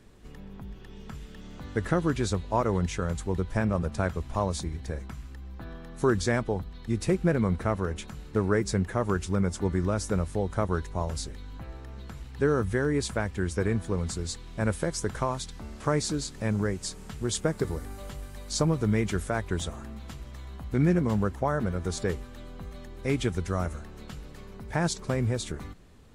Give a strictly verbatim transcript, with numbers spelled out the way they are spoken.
The coverages of auto insurance will depend on the type of policy you take. For example, you take minimum coverage, the rates and coverage limits will be less than a full coverage policy. There are various factors that influences and affects the cost, prices, and rates, respectively. Some of the major factors are the minimum requirement of the state, age of the driver, past claim history,